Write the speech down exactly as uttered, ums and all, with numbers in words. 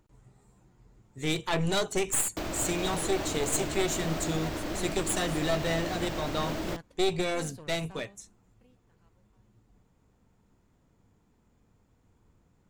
Les Hypnotics signant switch et Situation deux, succursale du label indépendant Beggars Banquet.